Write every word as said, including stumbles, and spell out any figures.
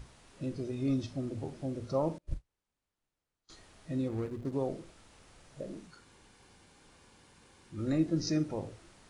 into the hinge from the from the top, and you're ready to go. Neat and simple.